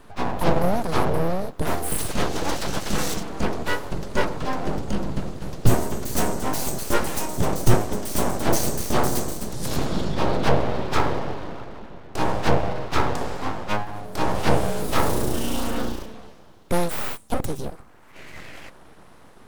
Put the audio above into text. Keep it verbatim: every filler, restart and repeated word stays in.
This interview